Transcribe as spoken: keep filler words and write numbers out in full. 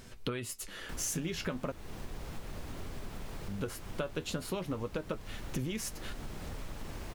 То есть слишком про... достаточно сложно. Вот этот твист